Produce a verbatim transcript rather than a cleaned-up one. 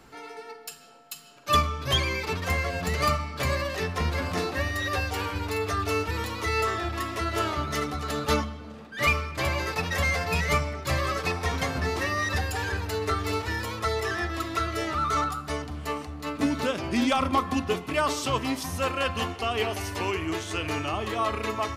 Jarmak буде в Пряшові, всереду та я свою жену на ярмак